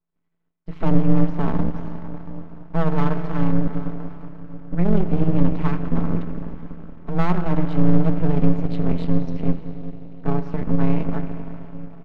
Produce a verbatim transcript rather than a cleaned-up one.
defending themselves, or a lot of times really being in attack mode. A lot of energy manipulating situations to go a certain way or